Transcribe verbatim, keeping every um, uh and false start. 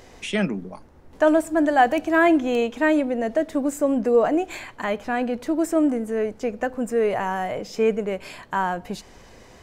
Shenruba. Talos Mandala, the Krangi, Krangi Vinata, Tugusum do, any I Krangi Tugusum, the Chick, the Kunzu shade in the fish.